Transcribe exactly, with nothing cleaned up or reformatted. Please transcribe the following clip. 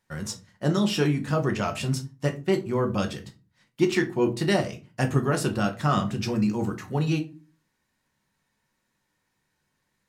and they'll show you coverage options that fit your budget. Get your quote today at Progressive dot com to join the over twenty-eight